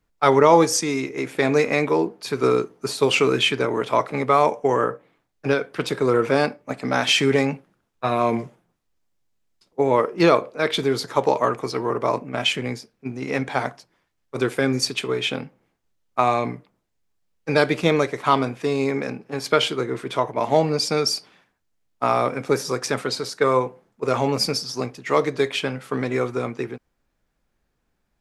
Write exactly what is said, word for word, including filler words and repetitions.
I would always see a family angle to the the social issue that we're talking about, or in a particular event, like a mass shooting. Um, or, you know, actually, there's a couple of articles I wrote about mass shootings and the impact of their family situation. Um, and that became like a common theme, and, and especially like if we talk about homelessness uh, in places like San Francisco, well, the homelessness is linked to drug addiction for many of them. They've